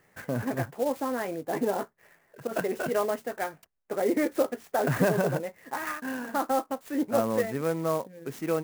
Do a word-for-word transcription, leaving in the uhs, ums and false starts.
なんか通さないみたいな。そして後ろの人かとか言うとした後ろとかね、ああすいません。あの自分の後ろ